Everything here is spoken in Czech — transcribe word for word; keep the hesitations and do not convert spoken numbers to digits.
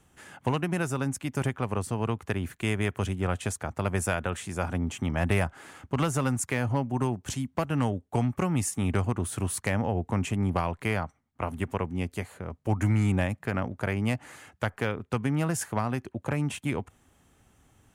Volodymyr Zelenský to řekl v rozhovoru, který v Kyjevě pořídila Česká televize a další zahraniční média. Podle Zelenského budou případnou kompromisní dohodu s Ruskem o ukončení války a pravděpodobně těch podmínek na Ukrajině, tak to by měli schválit ukrajinští občané